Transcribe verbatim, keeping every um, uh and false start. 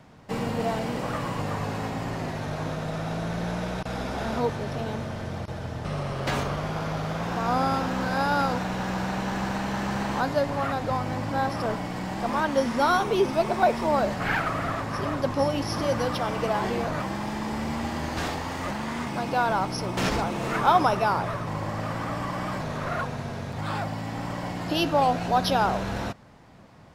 I hope we can. Oh no. Why is everyone not going any faster? Come on, the zombies, make a fight for it. Even the police too, they're trying to get out of here. My god, officer. Oh my god. People, watch out.